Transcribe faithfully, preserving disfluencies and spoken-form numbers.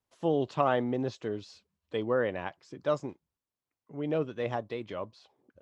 full-time ministers they were in Acts, it doesn't. We know that they had day jobs.